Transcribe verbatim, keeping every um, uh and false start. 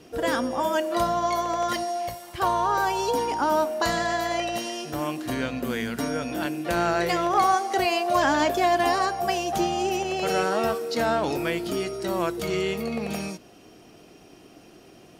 พร่ำอ่อนวอนถอยออกไปน้องเคืองด้วยเรื่องอันใดน้องเกรงว่าจะรักไม่จริงรักเจ้าไม่คิดทอดทิ้ง